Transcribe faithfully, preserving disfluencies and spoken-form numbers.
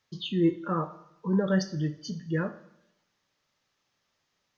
Situé à au nord-est de Tibga.